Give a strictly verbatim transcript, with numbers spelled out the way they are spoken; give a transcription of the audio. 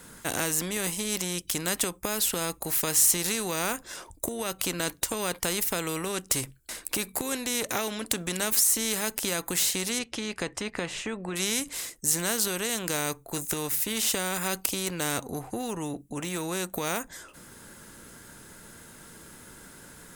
Azimio hili kinachopaswa kufasiriwa kuwa kinatoa taifa lolote, kikundi au mtu binafsi haki ya kushiriki katika shughuli zinazolenga kudhoofisha haki na uhuru uliowekwa